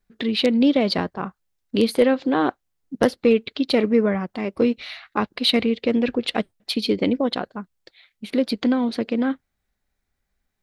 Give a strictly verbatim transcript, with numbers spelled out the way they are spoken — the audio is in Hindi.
न्यूट्रिशन नहीं रह जाता, ये सिर्फ ना बस पेट की चर्बी बढ़ाता है, कोई आपके शरीर के अंदर कुछ अच्छी चीजें नहीं पहुंचाता। इसलिए जितना हो सके ना